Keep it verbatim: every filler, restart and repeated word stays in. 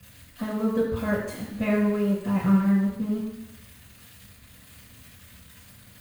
I will depart, bear away thy honor with me.